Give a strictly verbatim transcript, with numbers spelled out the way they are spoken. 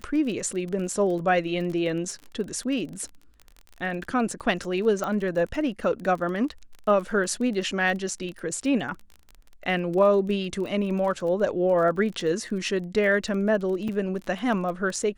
previously been sold by the Indians to the Swedes, and consequently was under the petticoat government of Her Swedish Majesty Christina. And woe be to any mortal that wore a breeches who should dare to meddle even with the hem of her sacred